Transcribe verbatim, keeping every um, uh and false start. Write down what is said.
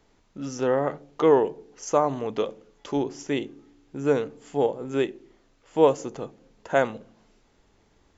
The girl seemed to see them for the first time.